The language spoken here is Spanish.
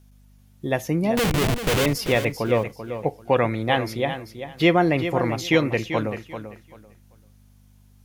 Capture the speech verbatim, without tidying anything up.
Las señales de diferencia de color o crominancia llevan la información del color.